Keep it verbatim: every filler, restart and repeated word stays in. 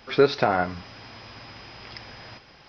This time.